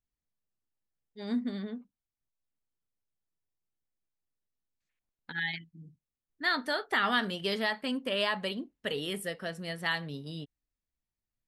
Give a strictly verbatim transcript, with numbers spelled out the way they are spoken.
Uhum. Ai, não, total, amiga. Eu já tentei abrir empresa com as minhas amigas.